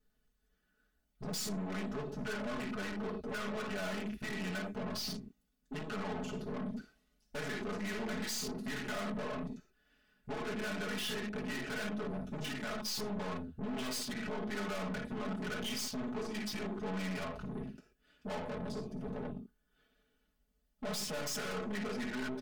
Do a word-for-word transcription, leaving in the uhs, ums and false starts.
Megszomorított, de alig jutott el agyáig férjének panasza. Éppen olvasott valamit. Ezért az író meg is szólt, vizsgálni valamit. Volt egy rendeléség, egy étteremtől mucsikát szóval, rózsasztikról például meg különféle csiszkompozíciókról némi apróit. Alkalmazott irodalom. Aztán szeretnék az időt,